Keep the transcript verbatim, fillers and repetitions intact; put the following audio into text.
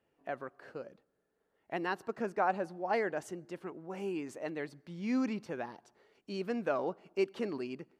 ever could. And that's because God has wired us in different ways, and there's beauty to that, even though it can lead